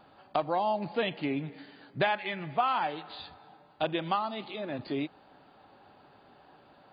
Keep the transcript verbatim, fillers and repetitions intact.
of wrong thinking that invites a demonic entity